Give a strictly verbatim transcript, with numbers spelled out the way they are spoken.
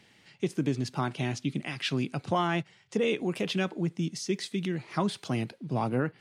It's the business podcast you can actually apply. Today, we're catching up with the six-figure houseplant blogger,